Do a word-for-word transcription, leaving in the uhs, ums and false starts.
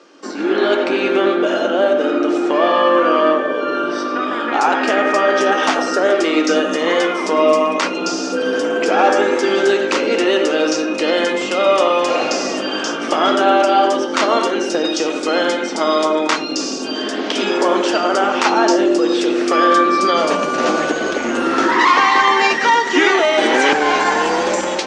You look even better than the photos. I can't find your house, send me the info. Driving through the gated residential. Found out I was coming, sent your friends home. Keep on trying to hide it, but your friends know.